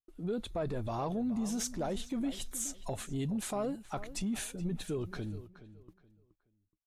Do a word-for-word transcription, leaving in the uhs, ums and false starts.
wird bei der Wahrung dieses Gleichgewichts auf jeden Fall aktiv mitwirken.